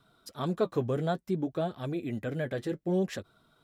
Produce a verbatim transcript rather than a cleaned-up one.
आमकां खबर नात तीं बुकां आमी इंटरनॅटाचेर पळोवंक शकतात.